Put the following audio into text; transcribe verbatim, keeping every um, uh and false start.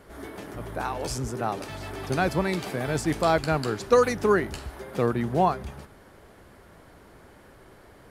of thousands of dollars. Tonight's winning Fantasy five numbers, thirty-three, thirty-one,